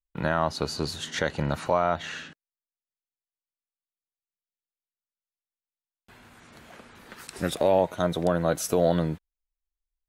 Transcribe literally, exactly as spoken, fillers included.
Now, so this is checking the flash. There's all kinds of warning lights still on in